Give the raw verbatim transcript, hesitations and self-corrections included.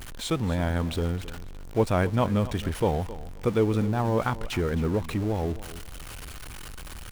Suddenly I observed, what I had not noticed before, that there was a narrow aperture in the rocky wall.